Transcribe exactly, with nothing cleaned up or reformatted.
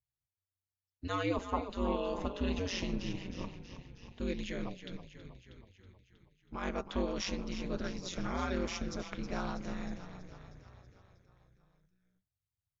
No, io ho fatto, ho fatto liceo scientifico. Tu che liceo hai fatto? Ma hai fatto scientifico tradizionale o scienze applicate?